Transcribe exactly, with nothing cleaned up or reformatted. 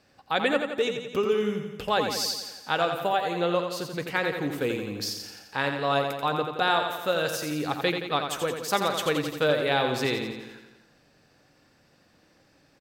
I'm in a big blue place, and I'm fighting a lots of mechanical things, and like I'm about thirty, I think like twenty, something like twenty to thirty hours in.